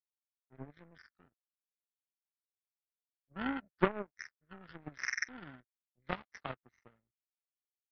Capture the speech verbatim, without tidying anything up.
usually see. We don't usually see that type of thing